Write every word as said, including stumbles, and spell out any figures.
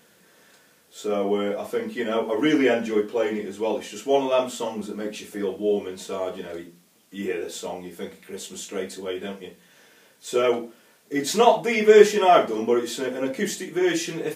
So uh, I think, you know, I really enjoy playing it as well. It's just one of them songs that makes you feel warm inside. You know, you, you hear this song, you think of Christmas straight away, don't you? So it's not the version I've done, but it's an acoustic version. If